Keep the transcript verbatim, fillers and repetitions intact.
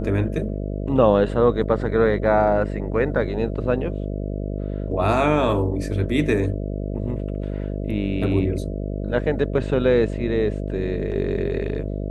constantemente? No, es algo que pasa creo que cada cincuenta, quinientos años. ¡Wow! Y se repite. Ujú. Está Y curioso. la gente pues suele decir este